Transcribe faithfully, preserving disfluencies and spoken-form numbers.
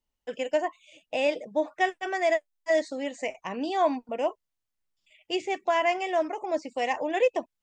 cualquier cosa, él busca la manera de subirse a mi hombro y se para en el hombro como si fuera un lorito.